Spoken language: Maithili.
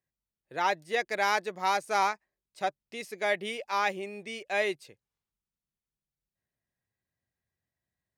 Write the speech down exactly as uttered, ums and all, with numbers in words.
राज्यक राजभाषा छत्तीसगढ़ी आ हिन्दी अछि।